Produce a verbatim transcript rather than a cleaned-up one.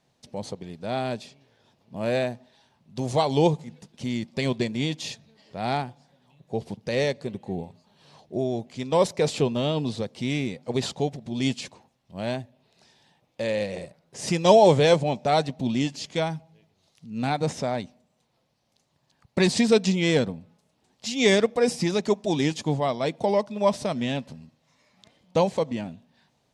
responsabilidade, não é? Do valor que, que tem o DENIT, tá? O corpo técnico. O que nós questionamos aqui é o escopo político, não é? É, se não houver vontade política, nada sai. Precisa dinheiro. Dinheiro precisa que o político vá lá e coloque no orçamento. Então, Fabiano,